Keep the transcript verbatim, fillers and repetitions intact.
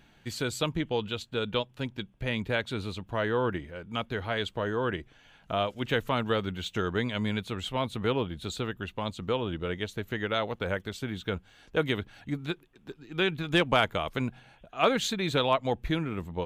He says some people just uh, don't think that paying taxes is a priority, uh, not their highest priority, uh, which I find rather disturbing. I mean, it's a responsibility. It's a civic responsibility, but I guess they figured out what the heck the city's going to – they'll give it – they'll back off. And other cities are a lot more punitive about